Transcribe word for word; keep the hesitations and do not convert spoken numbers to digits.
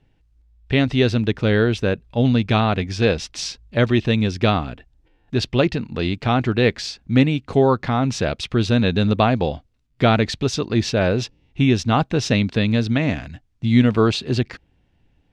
Pantheism declares that only God exists. Everything is God. This blatantly contradicts many core concepts presented in the Bible. God explicitly says He is not the same thing as man. The universe is a